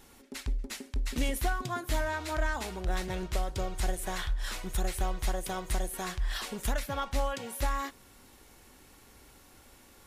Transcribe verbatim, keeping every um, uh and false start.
Nisongo nsala morago mongana ntoto mfarisa mfarisa mfarisa mfarisa mfarisa mapolisa